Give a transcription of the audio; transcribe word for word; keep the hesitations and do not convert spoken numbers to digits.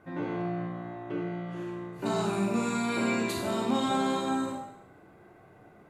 마음을 담아